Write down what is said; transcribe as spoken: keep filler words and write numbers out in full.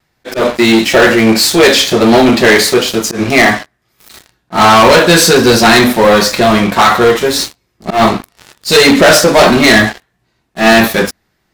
up the charging switch to the momentary switch that's in here. Uh, what this is designed for is killing cockroaches. Um, so you press the button here, and if it's